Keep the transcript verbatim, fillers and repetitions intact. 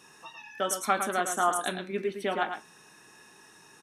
those parts of ourselves and really feel that